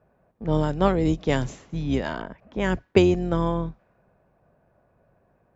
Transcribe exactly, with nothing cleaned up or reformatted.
no lah not really kia see lah kia pain lor